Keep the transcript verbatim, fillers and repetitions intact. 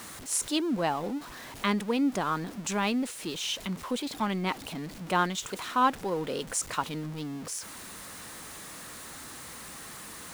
Skim well, and when done, drain the fish and put it on a napkin garnished with hard-boiled eggs cut in rings.